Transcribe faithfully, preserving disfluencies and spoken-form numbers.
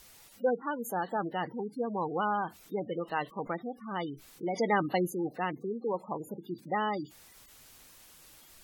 โดยภาคอุตสาหกรรมการท่องเที่ยวมองว่ายังเป็นโอกาสของประเทศไทยและจะนำไปสู่การฟื้นตัวของเศรษฐกิจได้